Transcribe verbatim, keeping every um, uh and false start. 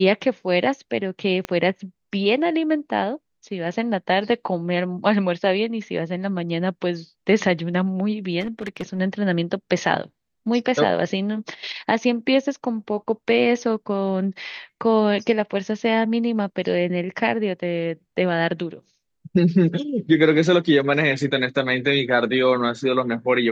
día que fueras, pero que fueras bien alimentado. Si vas en la tarde, come, alm- almuerza bien y si vas en la mañana, pues desayuna muy bien porque es un entrenamiento pesado, muy pesado. Así no, así empieces con poco peso, con, con que la fuerza sea mínima, pero en el cardio te, te va a dar duro. Yo creo que eso es lo que yo más necesito, honestamente, mi cardio no ha sido lo mejor.